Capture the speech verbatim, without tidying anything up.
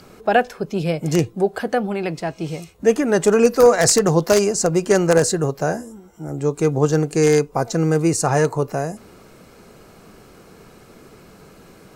परत होती है जी, वो खत्म होने लग जाती है। देखिए नेचुरली तो एसिड होता ही है, सभी के अंदर एसिड होता है जो कि भोजन के पाचन में भी सहायक होता है।